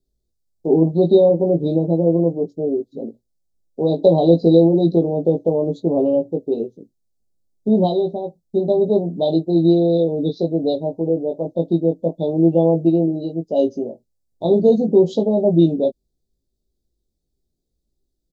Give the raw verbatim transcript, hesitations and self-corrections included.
তো ওর প্রতি আমার কোনো ঘৃণা থাকার কোনো প্রশ্নই উঠছে না। ও একটা ভালো ছেলে বলেই তোর মতো একটা মানুষকে ভালো রাখতে পেরেছে। তুই ভালো থাক, কিন্তু আমি তোর বাড়িতে গিয়ে ওদের সাথে দেখা করে ব্যাপারটা ঠিক একটা ফ্যামিলি ড্রামার দিকে নিয়ে যেতে চাইছি না। আমি চাইছি তোর সাথে একটা দিন কাটে।